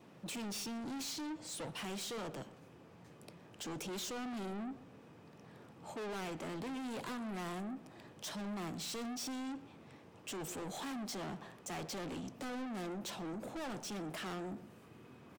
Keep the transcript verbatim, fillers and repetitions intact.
俊兴医师所拍摄的。主题说明：户外的绿意盎然，充满生机，祝福患者在这里都能重获健康。